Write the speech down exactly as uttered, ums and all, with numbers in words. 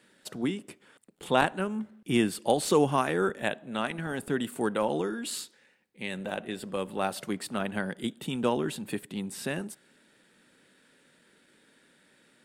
week. Platinum is also higher at nine hundred thirty-four dollars, and that is above last week's nine hundred eighteen dollars and fifteen cents.